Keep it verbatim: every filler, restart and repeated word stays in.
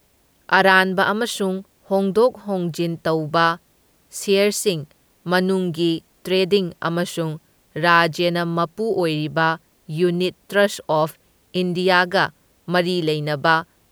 ꯑꯔꯥꯟꯕ ꯑꯃꯁꯨꯡ ꯍꯣꯡꯗꯣꯛ ꯍꯣꯡꯖꯤꯟ ꯇꯧꯕ ꯁꯦꯌꯔꯁꯤꯡ, ꯃꯅꯨꯡꯒꯤ ꯇ꯭ꯔꯦꯗꯤꯡ, ꯑꯃꯁꯨꯡ ꯔꯥꯖ꯭ꯌꯅ ꯃꯄꯨ ꯑꯣꯏꯔꯤꯕ ꯌꯨꯅꯤꯠ ꯇ꯭ꯔꯁꯠ ꯑꯣꯐ ꯏꯟꯗꯤꯌꯥꯒ ꯃꯔꯤ ꯂꯩꯅꯕ